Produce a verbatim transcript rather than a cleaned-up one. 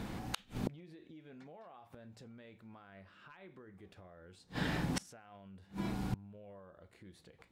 use it even more often to make my hybrid guitars sound more acoustic.